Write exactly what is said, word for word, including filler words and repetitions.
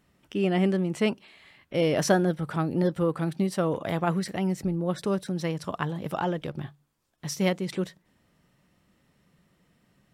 gik ind og hentede mine ting, øh, og sad nede på, Kong, nede på Kongens Nytorv, og jeg kan bare huske, at jeg ringede til min mor stortun og sagde, jeg tror aldrig, jeg får aldrig job mere. Altså det her, det er slut.